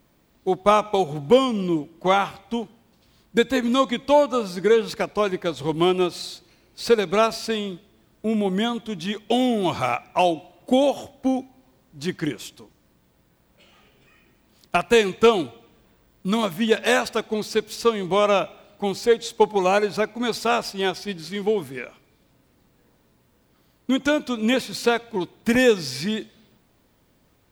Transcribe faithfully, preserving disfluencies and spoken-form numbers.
o Papa Urbano quarto determinou que todas as igrejas católicas romanas celebrassem um momento de honra ao corpo de Cristo. Até então, não havia esta concepção, embora conceitos populares já começassem a se desenvolver. No entanto, neste século treze,